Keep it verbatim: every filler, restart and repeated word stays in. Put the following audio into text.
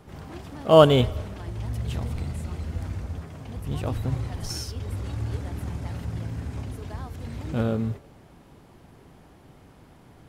Oh nee. Nicht aufgehen. Nicht aufgehen. Yes. Ähm.